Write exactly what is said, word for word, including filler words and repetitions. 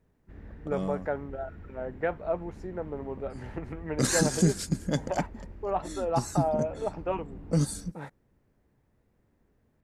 لما اه. كان جاب ابو سينا من المد... من الجماهير وراح راح راح ضربه.